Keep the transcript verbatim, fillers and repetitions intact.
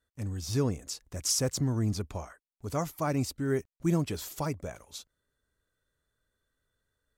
and resilience that sets Marines apart. With our fighting spirit, we don't just fight battles.